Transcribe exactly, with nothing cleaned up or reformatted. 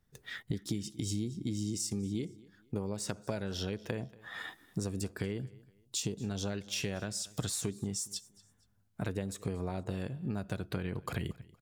який їй і її сім'ї довелося пережити завдяки чи, на жаль, через присутність радянської влади на території України.